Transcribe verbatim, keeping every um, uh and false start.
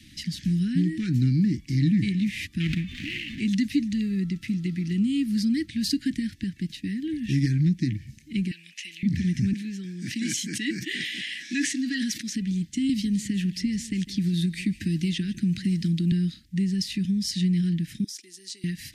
Sciences morales. Non, pas nommé, élu. Élu, pardon. Et depuis le, depuis le début de l'année, vous en êtes le secrétaire perpétuel. Également élu. Également élu, permettez-moi de vous en féliciter. Donc ces nouvelles responsabilités viennent s'ajouter à celles qui vous occupent déjà comme président d'honneur des assurances générales de France, les A G F.